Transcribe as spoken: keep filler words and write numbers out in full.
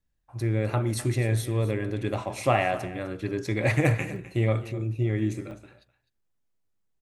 这个他们一出现，所有的人都觉得好帅啊，怎么样的？觉得这个挺有挺挺有意思的。